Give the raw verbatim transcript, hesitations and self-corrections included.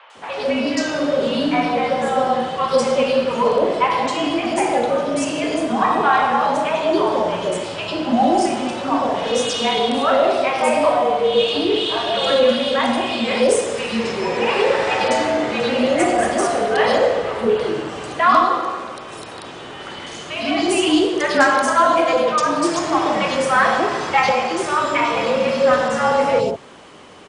Individually and as a complicated role, appreciating psychology is not part of any topic. It moves between topics. Therefore, as I already uh, told you in my previous video, okay? It is reviewed as a physical routine. Now, we will see the transfer of electrons to complex one, that is from analytic transfer of electrons.